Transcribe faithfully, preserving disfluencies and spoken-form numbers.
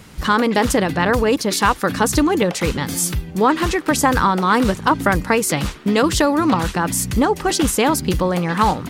Com invented a better way to shop for custom window treatments. one hundred percent online with upfront pricing, no showroom markups, no pushy salespeople in your home.